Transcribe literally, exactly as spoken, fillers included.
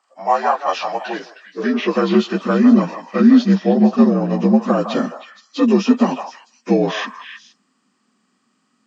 Моя каша мотив. В інших азійських країнах різні форми керована демократія. Це досі так. Тож...